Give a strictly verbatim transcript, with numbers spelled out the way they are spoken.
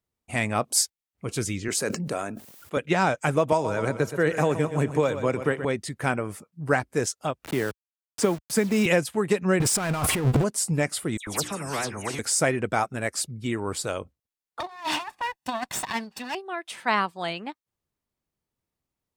hang-ups, which is easier said than done. But yeah, I love all of that. That's very elegantly put. What a great way to kind of wrap this up here. So, Cindy, as we're getting ready to sign off here, what's next for you? What's on the horizon? What are you excited about in the next year or so? Oh, I have my books. I'm doing more traveling.